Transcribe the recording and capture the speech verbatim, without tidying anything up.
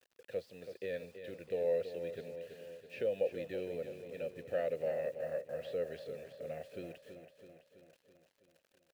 customers in through the door so we can show them what we do and, you know, be proud of our, our, our service and, and our food.